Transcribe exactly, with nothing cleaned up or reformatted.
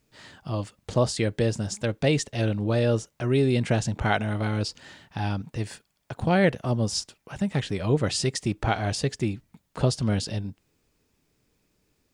of Plus Your Business. They're based out in Wales, a really interesting partner of ours. Um, they've acquired almost, I think actually over sixty, par- or sixty customers in